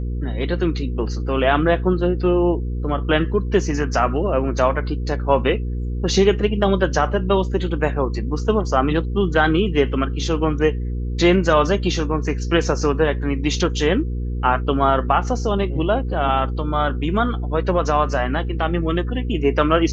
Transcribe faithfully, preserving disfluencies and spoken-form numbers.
না, এটা তুমি ঠিক বলছো। তাহলে আমরা এখন যেহেতু তোমার প্ল্যান করতেছি যে যাব এবং যাওয়াটা ঠিকঠাক হবে, তো সেক্ষেত্রে কিন্তু আমাদের যাতায়াত ব্যবস্থা একটু দেখা উচিত, বুঝতে পারছো? আমি যতটুকু জানি যে তোমার কিশোরগঞ্জে ট্রেন যাওয়া যায়, কিশোরগঞ্জ এক্সপ্রেস আছে ওদের একটা নির্দিষ্ট ট্রেন, আর তোমার বাস আছে অনেকগুলা, আর তোমার বিমান হয়তো বা যাওয়া যায় না, কিন্তু আমি মনে করি কি যেহেতু আমরা